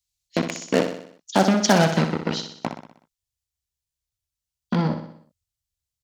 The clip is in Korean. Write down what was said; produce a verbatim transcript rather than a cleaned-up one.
X 자동차가 돼 보고 싶어. 응.